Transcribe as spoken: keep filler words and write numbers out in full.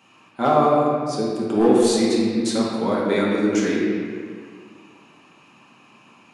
"Ah," said the dwarf, seating himself quietly under the tree.